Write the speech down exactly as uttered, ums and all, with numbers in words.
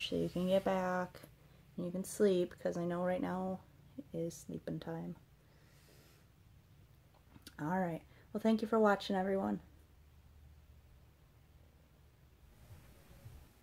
so you can get back and you can sleep, because I know right now it is sleeping time. Alright, well thank you for watching, everyone.